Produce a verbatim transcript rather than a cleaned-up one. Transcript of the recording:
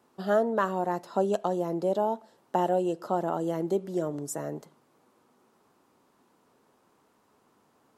خواهند مهارت‌های آینده را برای کار آینده بیاموزند.